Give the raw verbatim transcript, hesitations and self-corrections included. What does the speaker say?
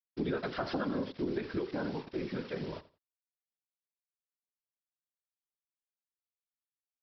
우리가 딱 사천하면 없이 좋은데 그렇게 하는 것들이 결정인 것 같아요.